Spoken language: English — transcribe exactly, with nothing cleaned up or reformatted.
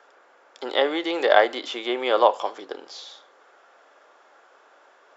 in everything that I did she gave me a lot of confidence